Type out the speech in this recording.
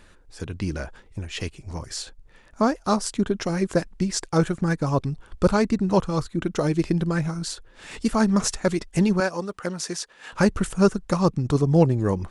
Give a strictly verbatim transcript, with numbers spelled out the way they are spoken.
said Adela in a shaking voice. "I asked you to drive that beast out of my garden, but I did not ask you to drive it into my house. If I must have it anywhere on the premises, I prefer the garden to the morning room."